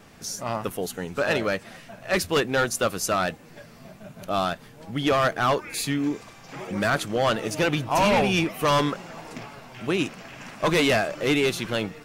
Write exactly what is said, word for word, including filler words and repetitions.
uh-huh. the full screen. But anyway, XSplit nerd stuff aside, uh, we are out to match one. It's going to be D D D oh. from... Wait. Okay, yeah, A D H D playing